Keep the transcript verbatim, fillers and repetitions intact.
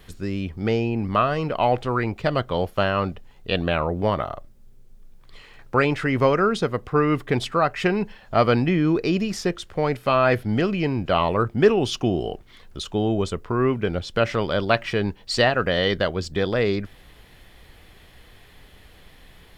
the main mind-altering chemical found in marijuana. Braintree voters have approved construction of a new eighty-six point five million dollars middle school. The school was approved in a special election Saturday that was delayed.